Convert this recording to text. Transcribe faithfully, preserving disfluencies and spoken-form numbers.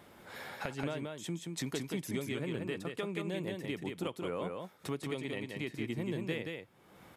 하지만, 하지만 지금, 지금까지 두 경기를 했는데 첫 경기는 엔트리에 못 들었고요. 두 번째 경기는 엔트리에 들긴 했는데